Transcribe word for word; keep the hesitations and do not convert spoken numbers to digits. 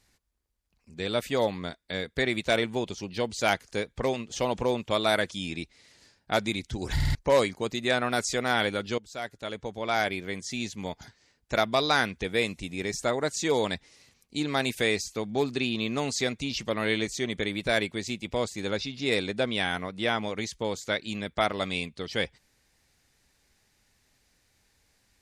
della FIOM, eh, per evitare il voto sul Jobs Act pron- sono pronto all'Harakiri, addirittura. Poi il Quotidiano Nazionale, dal Jobs Act alle popolari, il renzismo traballante, venti di restaurazione. Il Manifesto, Boldrini, non si anticipano le elezioni per evitare i quesiti posti dalla C G I L, Damiano, diamo risposta in Parlamento, cioè